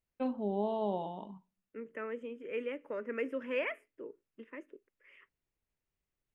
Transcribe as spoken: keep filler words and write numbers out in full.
Que horror. Então a gente, ele é contra, mas o resto, ele faz tudo.